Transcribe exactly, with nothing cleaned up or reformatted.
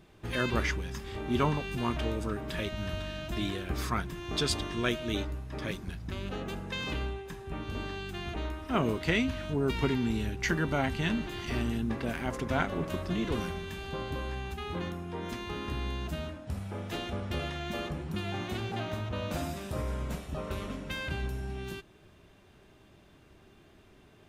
airbrush with. You don't want to over tighten the uh, front, just lightly tighten it. Okay, we're putting the uh, trigger back in, and uh, after that we'll put the needle in.